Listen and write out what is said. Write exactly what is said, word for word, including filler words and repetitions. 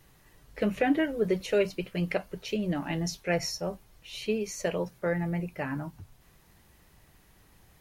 Confronted with the choice between cappuccino and espresso, she settled for an Americano.